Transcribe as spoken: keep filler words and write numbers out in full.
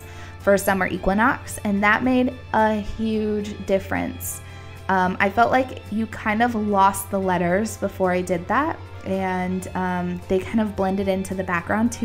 for summer equinox, and that made a huge difference. Um, I felt like you kind of lost the letters before I did that, and um, they kind of blended into the background too